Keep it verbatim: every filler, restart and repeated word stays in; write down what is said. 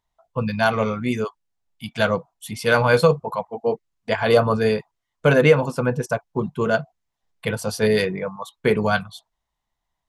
condenarlo al olvido. Y claro, si hiciéramos eso, poco a poco dejaríamos de, perderíamos justamente esta cultura que nos hace, digamos, peruanos.